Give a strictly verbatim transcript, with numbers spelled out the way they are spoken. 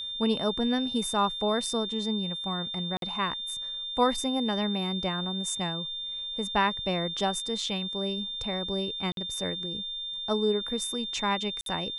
When he opened them, he saw four soldiers in uniform and red hats, forcing another man down on the snow, his back bare just as shamefully, terribly, and absurdly. A ludicrously tragic sight,